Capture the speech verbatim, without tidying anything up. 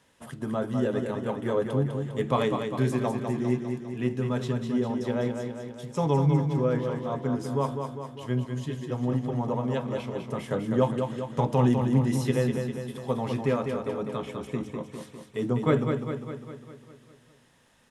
frites de ma vie avec un burger et tout. Et pareil, deux énormes télé, les deux matchs N B A en direct. Tu te sens dans le mood, tu vois. Je me rappelle le soir, je vais me coucher, je suis dans mon lit pour m'endormir. Là, je, putain, je suis à New York, t'entends les bruits des sirènes, tu te crois dans G T A, tu vois, putain, je suis un stage. Et donc, ouais, donc,